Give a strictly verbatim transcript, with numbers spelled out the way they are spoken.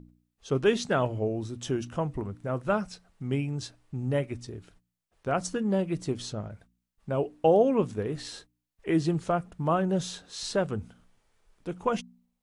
So this now holds the two's complement. Now that means negative. That's the negative sign. Now all of this is in fact minus seven. The question